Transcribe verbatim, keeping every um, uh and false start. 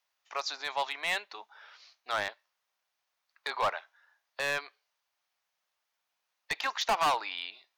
para o seu desenvolvimento, não é? Agora, um, aquilo que estava ali